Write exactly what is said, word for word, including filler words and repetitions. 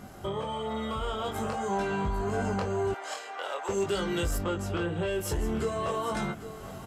مغرور نبودم نسبت بهت انگار